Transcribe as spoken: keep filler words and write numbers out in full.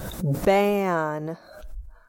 ban